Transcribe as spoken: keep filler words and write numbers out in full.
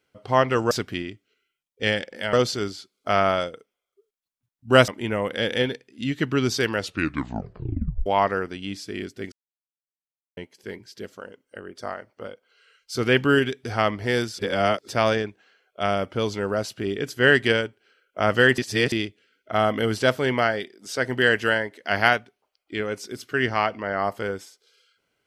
Ponder recipe and, and Rosa's uh, recipe, you know, and, and you could brew the same recipe with different water, the yeast they use, things make things different every time. But so they brewed um, his uh, Italian uh, Pilsner recipe. It's very good, uh, very tasty. Um, it was definitely my second beer I drank. I had, you know, it's it's pretty hot in my office.